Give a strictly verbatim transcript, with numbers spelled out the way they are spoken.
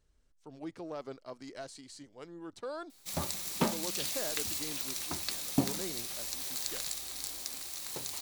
from Week eleven of the S E C. When we return, we'll look ahead at the games this weekend of the remaining S E C schedule.